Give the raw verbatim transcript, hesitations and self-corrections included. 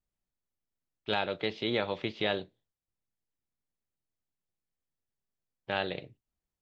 Claro que sí, ya es oficial. Dale.